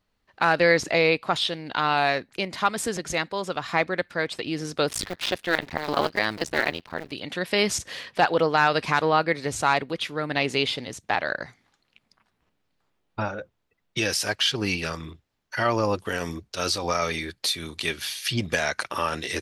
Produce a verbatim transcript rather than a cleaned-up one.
Uh, there's a question uh, in Thomas's examples of a hybrid approach that uses both script shifter and parallelogram. Is there any part of the interface that would allow the cataloger to decide which romanization is better? Uh, yes, actually, um, parallelogram does allow you to give feedback on its